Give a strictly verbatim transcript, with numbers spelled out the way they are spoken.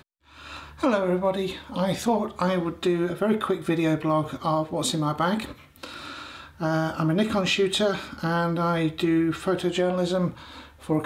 Hello everybody, I thought I would do a very quick video blog of what's in my bag. Uh, I'm a Nikon shooter and I do photojournalism for a